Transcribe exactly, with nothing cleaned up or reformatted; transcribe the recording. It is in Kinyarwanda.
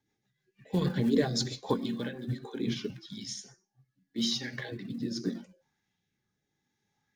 Konka birazwi ko ihorana ibikoresho byiza, bishya kandi bigezweho.